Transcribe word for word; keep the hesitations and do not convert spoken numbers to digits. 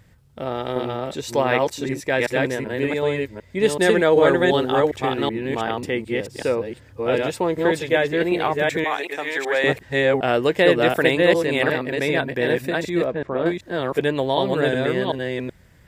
Uh, just like these guys doing that video, you just never know where one opportunity might take you. So I just want to encourage you guys, any opportunity that comes your way, uh, look at it different angles, and it may not benefit you up front, but in the long run,